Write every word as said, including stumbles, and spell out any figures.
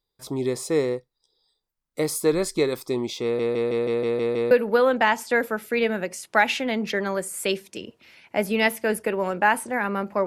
میرسه استرس گرفته میشه. Goodwill Ambassador for Freedom of Expression and Journalist Safety. As UNESCO's Goodwill Ambassador, I'm Amanpour